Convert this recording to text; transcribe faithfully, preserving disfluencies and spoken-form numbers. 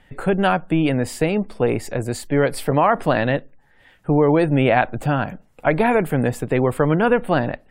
could not be in the same place as the spirits from our planet who were with me at the time. I gathered from this that they were from another planet,